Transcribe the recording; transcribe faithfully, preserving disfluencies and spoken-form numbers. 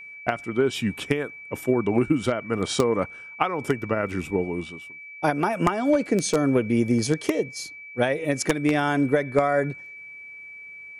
after this, you can't afford to lose at Minnesota. I don't think the Badgers will lose this one. All right, my, my only concern would be these are kids, right? And it's going to be on Greg Gard.